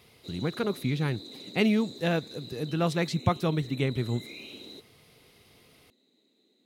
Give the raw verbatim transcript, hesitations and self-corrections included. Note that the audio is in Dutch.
drie, maar het kan ook vier zijn. Anywho, uh, de Last Legacy pakt wel een beetje de gameplay van